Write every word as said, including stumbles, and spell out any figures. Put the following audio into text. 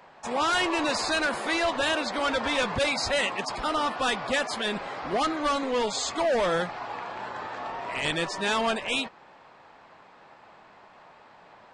Lined into center field, that is going to be a base hit. It's cut off by Getzman. One run will score, and it's now an eight.